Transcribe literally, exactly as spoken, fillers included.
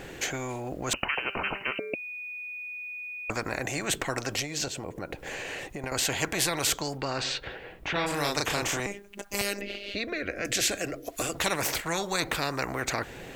who was and he was part of the Jesus movement, you know, so hippies on a school bus, traveling around the country, and he made a, just an, a kind of a throwaway comment. We were talking